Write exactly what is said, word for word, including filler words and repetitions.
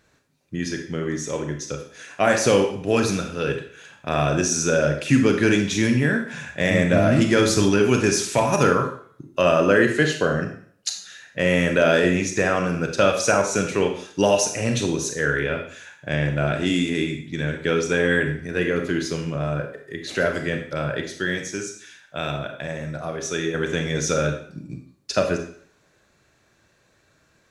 music, movies, all the good stuff. All right, so Boys in the Hood. Uh, this is uh, Cuba Gooding Junior, and uh, he goes to live with his father, uh, Larry Fishburne, and, uh, and he's down in the tough South Central Los Angeles area, and uh, he, he, you know, goes there, and they go through some uh, extravagant uh, experiences, uh, and obviously everything is uh, tough as